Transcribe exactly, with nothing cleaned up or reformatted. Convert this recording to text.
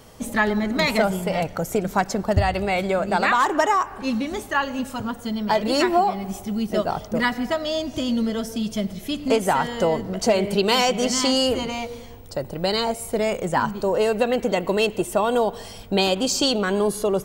Bimestrale Med Magazine. So se, ecco, sì, lo faccio inquadrare meglio dalla Barbara. Il bimestrale di informazione medica Arrivo, che viene distribuito esatto. gratuitamente in numerosi centri fitness, esatto, centri medici, benessere. centri benessere, esatto. Quindi, e ovviamente gli argomenti sono medici, ma non solo